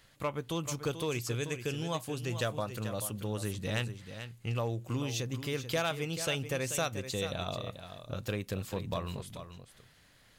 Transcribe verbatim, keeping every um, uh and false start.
aproape toți jucătorii, se vede că nu a fost degeaba antrenor la sub douăzeci de ani, nici la Cluj, adică el chiar a venit, s-a interesat de ce a trăit în fotbalul nostru.